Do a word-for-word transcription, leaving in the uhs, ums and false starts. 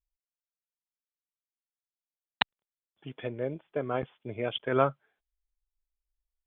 Die Tendenz der meisten Hersteller